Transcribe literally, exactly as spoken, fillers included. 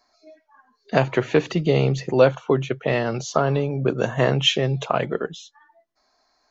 After fifty games he left for Japan, signing with the Hanshin Tigers.